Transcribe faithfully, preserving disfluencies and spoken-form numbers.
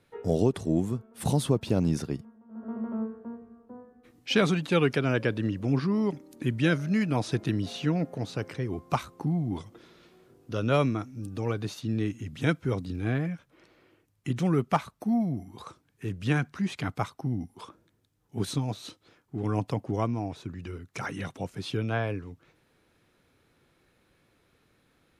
On retrouve François-Pierre Nisery. Chers auditeurs de Canal Académie, bonjour et bienvenue dans cette émission consacrée au parcours d'un homme dont la destinée est bien peu ordinaire et dont le parcours est bien plus qu'un parcours, au sens où on l'entend couramment, celui de carrière professionnelle ou